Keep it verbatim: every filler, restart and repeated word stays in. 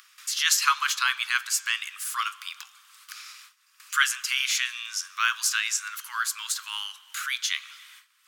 It's just how much time you'd have to spend in front of people. Presentations and Bible studies, and then, of course, most of all, preaching.